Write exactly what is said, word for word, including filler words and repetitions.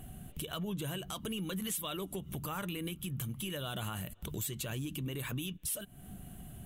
कि अबू जहल अपनी मजलिस वालों को पुकार लेने की धमकी लगा रहा है, तो उसे चाहिए कि मेरे हबीब